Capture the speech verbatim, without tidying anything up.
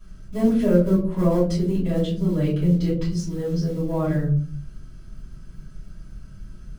Then Frodo crawled to the edge of the lake and dipped his limbs in the water.